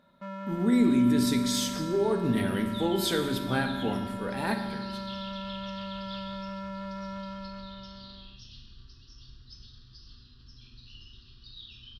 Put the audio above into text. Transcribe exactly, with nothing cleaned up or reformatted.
Really, this extraordinary full-service platform for actors.